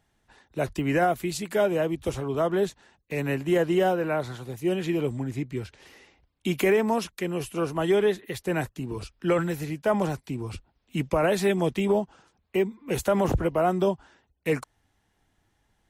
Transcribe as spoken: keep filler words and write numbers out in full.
la actividad física, de hábitos saludables en el día a día de las asociaciones y de los municipios. Y queremos que nuestros mayores estén activos, los necesitamos activos. Y para ese motivo eh, estamos preparando el